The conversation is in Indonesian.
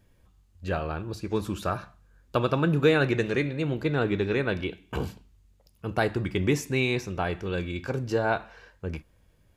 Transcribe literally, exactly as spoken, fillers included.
jalan meskipun susah. Teman-teman juga yang lagi dengerin ini mungkin yang lagi dengerin lagi entah itu bikin bisnis, entah itu lagi kerja, lagi